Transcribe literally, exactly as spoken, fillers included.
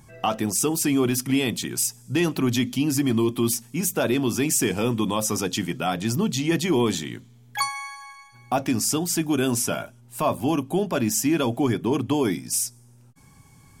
Atenção, senhores clientes. Dentro de quinze minutos, estaremos encerrando nossas atividades no dia de hoje. Atenção, segurança. Favor comparecer ao corredor dois.